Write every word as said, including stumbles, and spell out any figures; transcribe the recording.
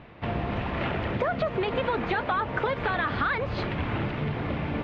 Don't just make people jump off cliffs on a hunch.